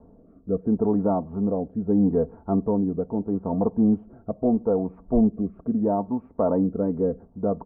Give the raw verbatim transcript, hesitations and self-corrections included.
Da Centralidade General de Cisainga, António da Conceição Martins aponta os pontos criados para a entrega da